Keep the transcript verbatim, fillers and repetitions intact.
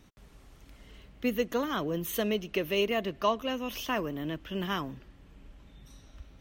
Bydd y glaw yn symud i gyfeiriad y gogledd orllewin yn y prynhawn.